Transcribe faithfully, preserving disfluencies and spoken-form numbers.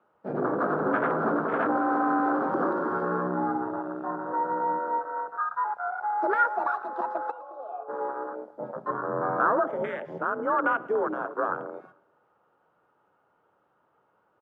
Now look here, son, you're not doing that right.